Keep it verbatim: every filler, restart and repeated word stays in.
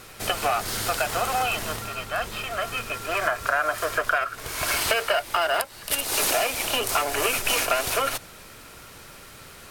два, по которому идут передачи на десяти иностранных языках. Это арабский, китайский, английский, французский.